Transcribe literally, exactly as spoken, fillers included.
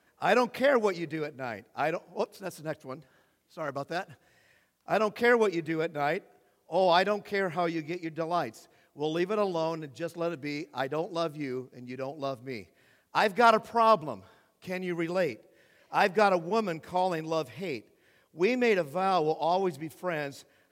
I don't care what you do at night. I don't, whoops, that's the next one. Sorry about that. I don't care what you do at night. Oh, I don't care how you get your delights. We'll leave it alone and just let it be. I don't love you and you don't love me. I've got a problem. Can you relate? I've got a woman calling love hate. We made a vow we'll always be friends.